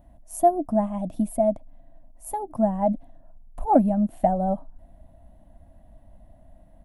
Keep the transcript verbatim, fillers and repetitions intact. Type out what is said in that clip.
"So glad," he said. "So glad. Poor young fellow."